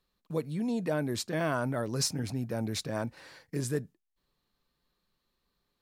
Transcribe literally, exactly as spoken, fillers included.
what you need to understand, our listeners need to understand, is that